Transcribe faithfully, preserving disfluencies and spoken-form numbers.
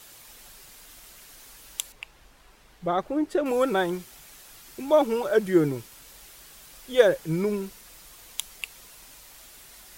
Baako nkyɛmu nan, mmɔho aduonu, yɛ num.